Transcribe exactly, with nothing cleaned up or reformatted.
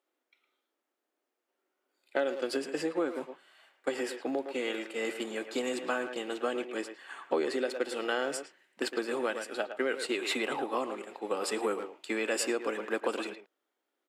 Claro, entonces ese juego, pues es como que el que definió quiénes van, quiénes nos van, y pues, obvio, si las personas después de jugar, o sea, primero, si, si hubieran jugado o no hubieran jugado ese juego, que hubiera sido, por ejemplo, de cuatrocientos.